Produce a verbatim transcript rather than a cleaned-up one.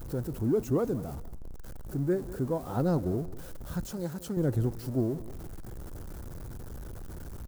들한테 돌려줘야 된다. 근데 그거 안 하고 하청에 하청이나 계속 주고